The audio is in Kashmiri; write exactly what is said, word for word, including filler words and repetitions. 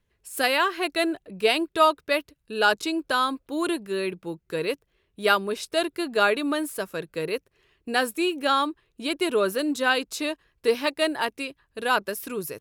سیاح ہٮ۪کَن گینگٹوک پٮ۪ٹھ لاچنگ تام پوٗرٕ گٲڑۍ بُک کٔرِتھ یا مشترکہٕ گاڑِ منٛز سفر کٔرِتھ نزدیٖک گام ییٚتہِ روزَن جاے چھِ تہٕ ہٮ۪کَن اتہِ راتس روٗزِتھ۔